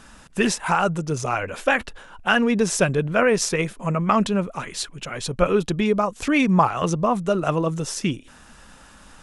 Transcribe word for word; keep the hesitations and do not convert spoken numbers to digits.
This had the desired effect, and we descended very safe on a mountain of ice, which I supposed to be about three miles above the level of the sea.